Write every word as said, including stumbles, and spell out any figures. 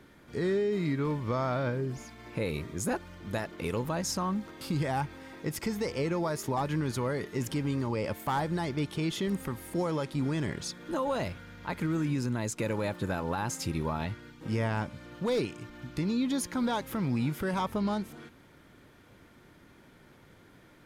Edelweiss. Hey, is that that Edelweiss song? Yeah, it's because the Edelweiss Lodge and Resort is giving away a five-night vacation for four lucky winners. No way. I could really use a nice getaway after that last T D Y. Yeah. Wait, didn't you just come back from leave for half a month?